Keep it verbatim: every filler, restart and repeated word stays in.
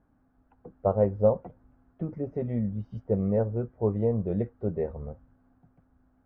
Par exemple, toutes les cellules du système nerveux proviennent de l'ectoderme.